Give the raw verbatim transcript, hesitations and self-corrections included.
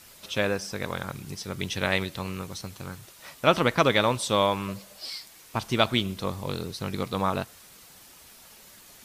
Mercedes, che poi ha iniziato a vincere Hamilton costantemente. Tra l'altro peccato che Alonso mh, partiva quinto, se non ricordo male.